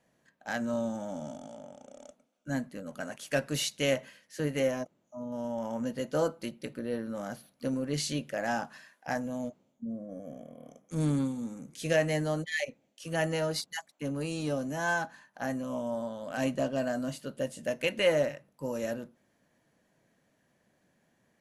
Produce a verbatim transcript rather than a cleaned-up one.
あのーなんていうのかな、企画して、それで、あのーおめでとうって言ってくれるのはとっても嬉しいから、あの、もう、うん、気兼ねのない、気兼ねをしなくてもいいような、あのー間柄の人たちだけで、こうやる